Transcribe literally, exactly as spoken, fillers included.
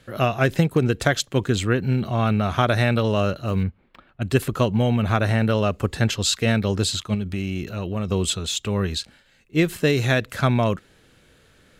Uh, I think when the textbook is written on uh, how to handle a, um, a difficult moment, how to handle a potential scandal, this is going to be uh, one of those uh, stories. If they had come out